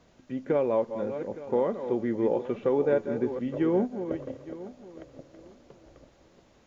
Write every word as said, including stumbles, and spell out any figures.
speaker loudness, of course, so we will also show that in this video.